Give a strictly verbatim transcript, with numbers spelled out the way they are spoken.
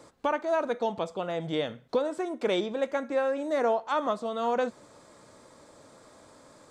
para quedar de compas con la M G M. Con esa increíble cantidad de dinero, Amazon ahora es